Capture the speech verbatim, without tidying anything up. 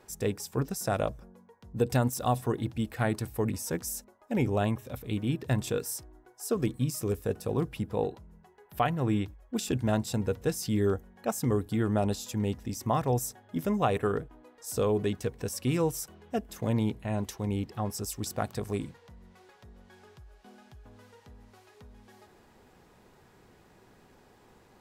stakes for the setup. The tents offer a peak height of forty-six and a length of eighty-eight inches, so they easily fit taller people. Finally, we should mention that this year, Gossamer Gear managed to make these models even lighter, so they tipped the scales at twenty and twenty-eight ounces respectively.